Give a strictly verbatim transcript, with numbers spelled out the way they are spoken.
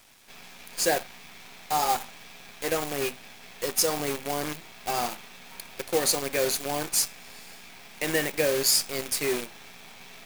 Except, uh, it only, it's only one, uh, the chorus only goes once, and then it goes into